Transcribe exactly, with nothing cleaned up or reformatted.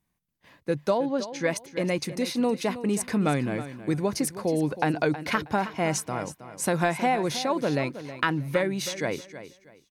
The doll was dressed in a traditional Japanese kimono with what is called an okappa hairstyle, so her hair was shoulder length and very straight.